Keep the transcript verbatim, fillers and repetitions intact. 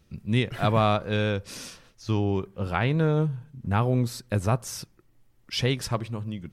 Nee, aber äh, so reine Nahrungsersatz-Shakes habe ich noch nie